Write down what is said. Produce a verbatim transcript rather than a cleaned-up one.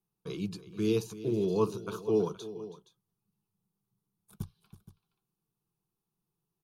dweud beth oedd eich bod.